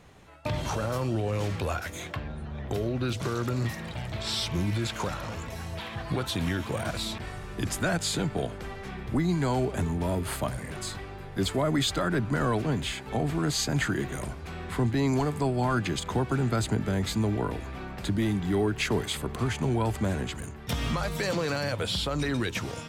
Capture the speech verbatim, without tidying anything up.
Crown Royal Black. Bold as bourbon, smooth as Crown. What's in your glass? It's that simple. We know and love finance. It's why we started Merrill Lynch over a century ago. From being one of the largest corporate investment banks in the world to being your choice for personal wealth management. My family and I have a Sunday ritual.